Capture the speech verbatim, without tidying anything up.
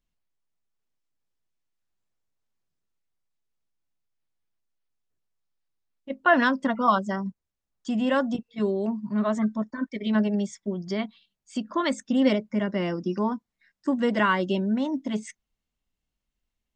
E poi un'altra cosa, ti dirò di più, una cosa importante prima che mi sfugge, siccome scrivere è terapeutico, tu vedrai che mentre